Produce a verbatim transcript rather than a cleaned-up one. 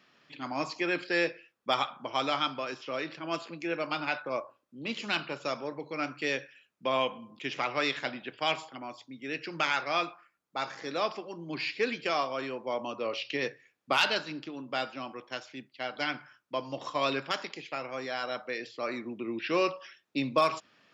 تماس گرفته و حالا هم با اسرائیل تماس میگیره و من حتی میتونم تصور بکنم که با کشورهای خلیج فارس تماس میگیره، چون به هر حال برخلاف اون مشکلی که آقای اوباما داشت که بعد از اینکه اون برجام رو تصویب کردن با مخالفت کشورهای عرب به اسرائیل روبرو شد، این بار